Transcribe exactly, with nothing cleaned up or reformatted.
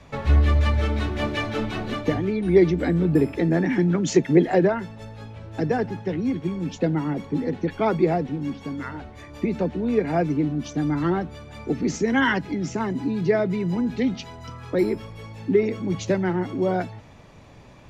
التعليم يجب أن ندرك أننا نحن نمسك بالأداة، أداة التغيير في المجتمعات، في الارتقاء بهذه المجتمعات، في تطوير هذه المجتمعات، وفي صناعة إنسان إيجابي منتج طيب لمجتمعه. و